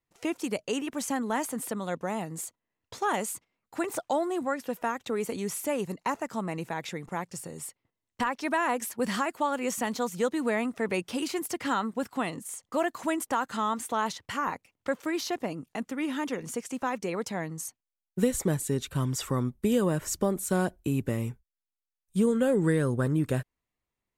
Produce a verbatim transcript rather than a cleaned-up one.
fifty to eighty percent less than similar brands. Plus, Quince only works with factories that use safe and ethical manufacturing practices. Pack your bags with high-quality essentials you'll be wearing for vacations to come with Quince. Go to quince.com slash pack for free shipping and three sixty-five day returns. This message comes from B O F sponsor eBay. You'll know real when you get